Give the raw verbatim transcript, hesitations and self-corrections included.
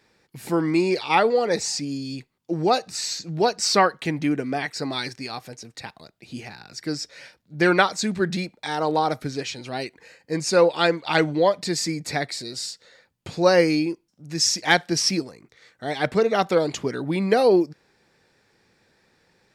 For me, I want to see what, what Sark can do to maximize the offensive talent he has, because they're not super deep at a lot of positions, right? And so I'm I want to see Texas play this at the ceiling. All right, I put it out there on Twitter. We know